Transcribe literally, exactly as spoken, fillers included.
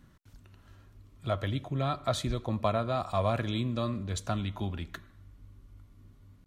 La película ha sido comparada a Barry Lyndon de Stanley Kubrick.